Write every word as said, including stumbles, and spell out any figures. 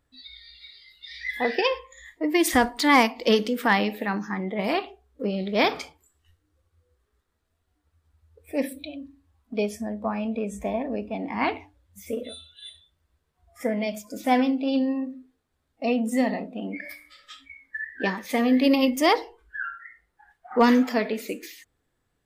Okay, if we subtract eighty-five from one hundred, we will get fifteen. Decimal point is there, we can add zero. So next seventeen eighty, I think. Yeah, seventeen eighty, one hundred thirty-six.